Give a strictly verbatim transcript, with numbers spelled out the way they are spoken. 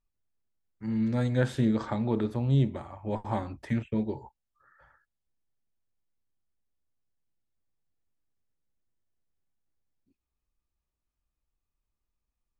嗯，那应该是一个韩国的综艺吧，我好像听说过。